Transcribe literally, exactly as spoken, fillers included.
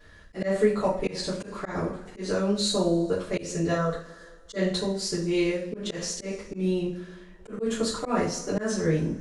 and every copyist of the crowd with his own soul that face endowed, gentle, severe, majestic, mean, but which was Christ the Nazarene.